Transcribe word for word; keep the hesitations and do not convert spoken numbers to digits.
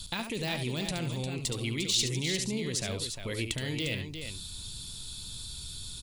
After that, he went on home till he reached his nearest neighbor's house, where he turned in.